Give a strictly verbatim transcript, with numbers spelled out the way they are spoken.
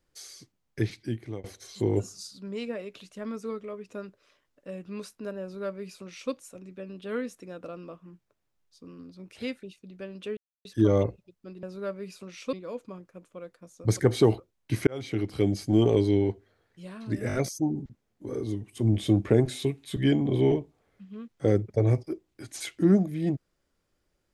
Echt ekelhaft. So. Das ist mega eklig. Die haben ja sogar, glaube ich, dann, äh, die mussten dann ja sogar wirklich so einen Schutz an die Ben Jerry's Dinger dran machen. So ein, so ein Käfig für die Ben Jerry's Ja, Packungen, damit man die ja sogar wirklich so einen Schutz nicht aufmachen kann vor der Kasse. aber es gab ja auch gefährlichere Trends, ne? Also so Ja, die ja. ersten, also zum, zu den Pranks zurückzugehen, so, Mhm. äh, dann hat jetzt irgendwie